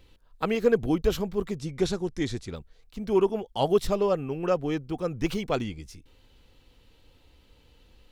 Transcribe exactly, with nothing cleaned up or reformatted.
আমি এখানে বইটা সম্পর্কে জিজ্ঞাসা করতে এসেছিলাম, কিন্তু ওরকম অগোছালো আর নোংরা বইয়ের দোকান দেখেই পালিয়ে গেছি।